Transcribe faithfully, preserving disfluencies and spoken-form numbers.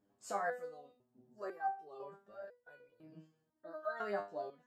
Sorry for the late upload, but, I mean, or early upload.